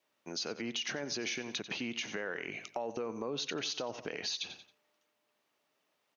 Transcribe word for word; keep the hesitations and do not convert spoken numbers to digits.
of each transition to Peach vary, although most are stealth-based.